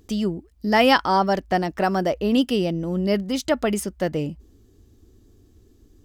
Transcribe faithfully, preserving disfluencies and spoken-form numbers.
ಆವೃತ್ತಿಯು ಲಯ-ಆವರ್ತನ ಕ್ರಮದ ಎಣಿಕೆಯನ್ನು ನಿರ್ದಿಷ್ಟಪಡಿಸುತ್ತದೆ.